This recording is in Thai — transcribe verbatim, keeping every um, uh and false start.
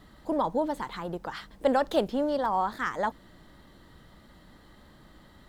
คุณหมอพูดภาษาไทยดีกว่าเป็นรถเข็นที่มีล้อค่ะแล้ว